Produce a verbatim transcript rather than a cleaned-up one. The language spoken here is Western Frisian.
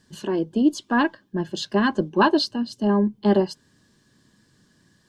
In frijetiidspark mei ferskate boarterstastellen en restaurants.